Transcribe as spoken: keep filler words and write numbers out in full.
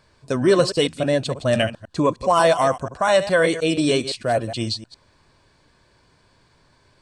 the Real Estate Financial Planner, to apply our proprietary eighty-eight strategies